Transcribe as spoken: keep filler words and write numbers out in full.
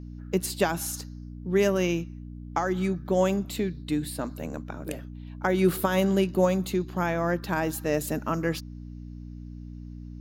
It's just really, are you going to do something about it? Yeah. Are you finally going to prioritize this and understand